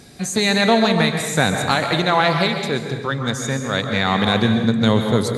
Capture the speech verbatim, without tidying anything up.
See, and it only makes sense. I, you know, I hate to, to bring this in right now. I mean, I didn't know if it was